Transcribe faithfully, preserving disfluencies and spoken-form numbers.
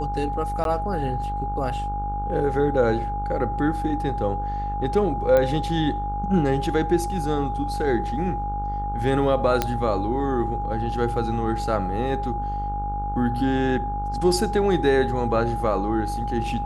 porteiro pra ficar lá com a gente. O que tu acha? É verdade. Cara, perfeito então. Então, a gente, a gente vai pesquisando tudo certinho, vendo uma base de valor, a gente vai fazendo um orçamento, porque se você tem uma ideia de uma base de valor assim que a gente